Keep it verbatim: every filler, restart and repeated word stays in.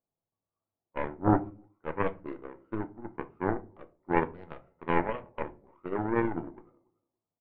El bust que va fer del seu professor actualment es troba al Museu del Louvre.